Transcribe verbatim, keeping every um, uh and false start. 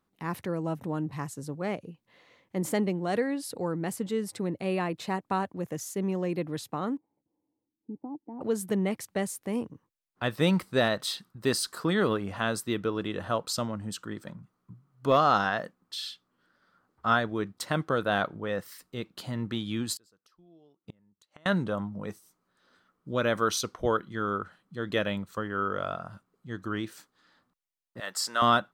after a loved one passes away, and sending letters or messages to an A I chatbot with a simulated response, he thought that was the next best thing. I think that this clearly has the ability to help someone who's grieving, but I would temper that with it can be used as a tool in tandem with whatever support you're you're getting for your uh, your grief. It's not